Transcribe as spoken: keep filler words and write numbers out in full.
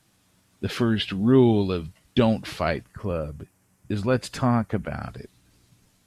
The first rule of Don't Fight Club is let's talk about it.